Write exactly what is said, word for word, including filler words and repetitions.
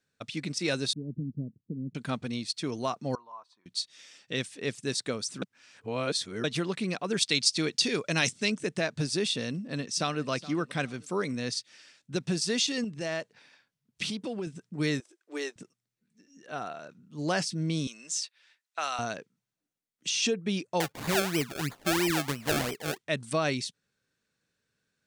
You can see how this will open financial companies to a lot more lawsuits if if this goes through. But you're looking at other states do it too. And I think that that position, and it sounded like you were kind of inferring this, the position that people with with with uh, less means uh, should be okay with inferior advice